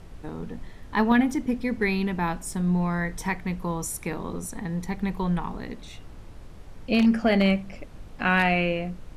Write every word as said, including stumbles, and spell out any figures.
I wanted to pick your brain about some more technical skills and technical knowledge. In clinic, I